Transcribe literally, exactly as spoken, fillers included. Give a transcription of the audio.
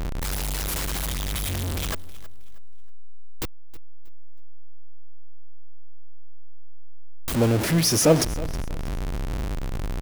Moi non plus, c'est ça.